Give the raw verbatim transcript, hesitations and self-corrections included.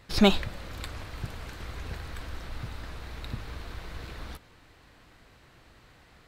It's me.